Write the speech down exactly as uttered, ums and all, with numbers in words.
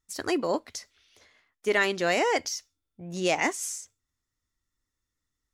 instantly booked. Did I enjoy it? Yes.